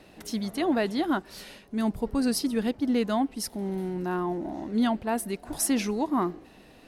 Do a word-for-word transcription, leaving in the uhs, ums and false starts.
activité, on va dire, mais on propose aussi du répit de l'aidant puisqu'on a mis en place des courts séjours